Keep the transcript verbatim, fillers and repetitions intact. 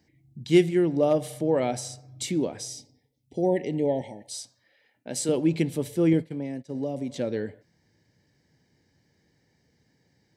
Give your love for us to us. Pour it into our hearts uh, so that we can fulfill your command to love each other